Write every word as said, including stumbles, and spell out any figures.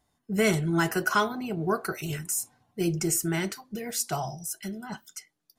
Then, like a colony of worker ants, they dismantled their stalls and left.